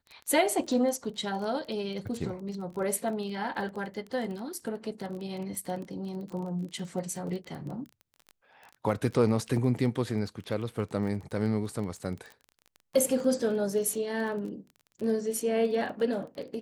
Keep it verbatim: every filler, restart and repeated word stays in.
¿Sabes a quién he escuchado? Eh, ¿A justo quién? lo mismo, por esta amiga, al Cuarteto de Nos, creo que también están teniendo como mucha fuerza ahorita, ¿no? Cuarteto de Nos, tengo un tiempo sin escucharlos, pero también, también me gustan bastante. Es que justo nos decía, mm, nos decía ella, bueno, eh,